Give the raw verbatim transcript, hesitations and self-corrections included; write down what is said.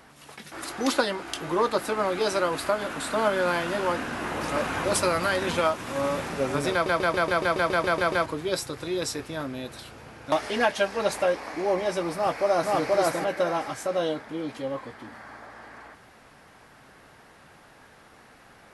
Spuštanjem u grota Crvenog jezera ustanovljena je njegova do sada najniža razina oko dvjesto trideset jedan metar. Inače, vodostaj u ovom jezeru zna porasti do trista metara, a sada je otprilike ovako tu.